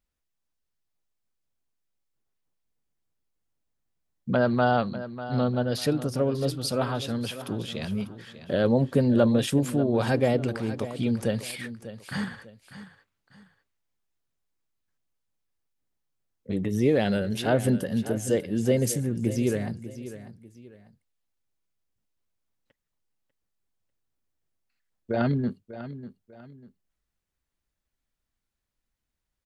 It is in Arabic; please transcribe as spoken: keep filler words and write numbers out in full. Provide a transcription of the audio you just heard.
ما ما ما, ما انا شلت تراب الماس بصراحة عشان انا ما شفتوش يعني. آه، ممكن لما اشوفه حاجة اعيد لك التقييم تاني. الجزيرة يعني أنا مش عارف انت انت ازاي ازاي نسيت الجزيرة يعني. يا عم،